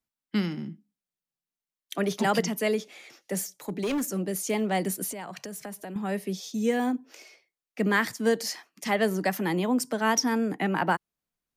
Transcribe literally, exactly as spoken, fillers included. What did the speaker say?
Mhm. Und ich glaube Okay. tatsächlich, das Problem ist so ein bisschen, weil das ist ja auch das, was dann häufig hier gemacht wird, teilweise sogar von Ernährungsberatern, ähm, aber